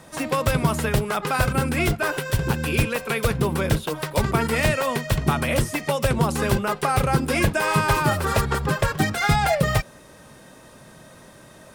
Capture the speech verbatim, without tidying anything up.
Si podemos hacer una parrandita, aquí le traigo estos versos, compañeros, a ver si podemos hacer una parrandita.